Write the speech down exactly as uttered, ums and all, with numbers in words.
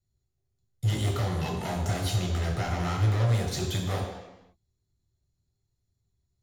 Je, je kan al, al een tijdje niet meer naar Paramaribo. Je hebt natuurlijk wel